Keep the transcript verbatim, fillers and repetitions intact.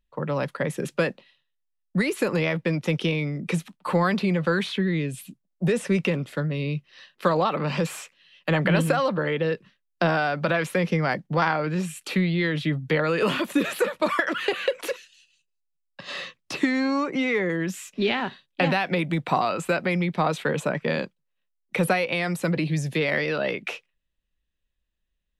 quarter life crisis. But recently I've been thinking, because quarantine anniversary is this weekend for me, for a lot of us, and I'm going to mm-hmm. celebrate it. Uh, but I was thinking like, wow, this is two years you've barely left this apartment. Two years. Yeah. And yeah. that made me pause. That made me pause for a second. Because I am somebody who's very like,